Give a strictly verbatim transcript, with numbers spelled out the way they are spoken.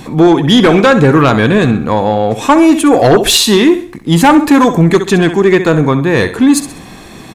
뭐 미 명단대로라면은 어, 황의조 없이 이 상태로 공격진을 꾸리겠다는 건데 클리스